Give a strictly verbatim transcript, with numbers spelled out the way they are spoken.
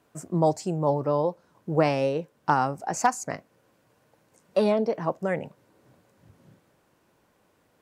multimodal way of assessment, and it helped learning.